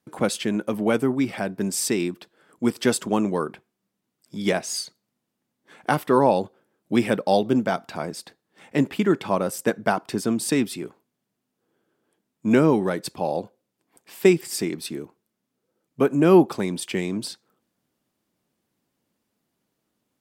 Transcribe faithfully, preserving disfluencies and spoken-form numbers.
the question of whether we had been saved with just one word: yes. After all, we had all been baptized, and Peter taught us that baptism saves you. No, writes Paul, faith saves you. But no, claims James,